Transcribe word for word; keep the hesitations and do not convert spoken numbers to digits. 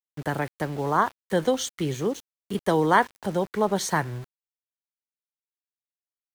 planta rectangular de dos pisos i teulat a doble vessant.